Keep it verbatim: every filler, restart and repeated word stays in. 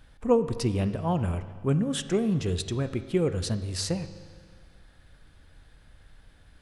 Probity and honor were no strangers to Epicurus and his sect.